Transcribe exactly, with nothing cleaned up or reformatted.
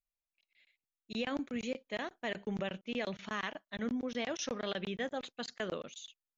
Hi ha un projecte per a convertir el far en un museu sobre la vida dels pescadors.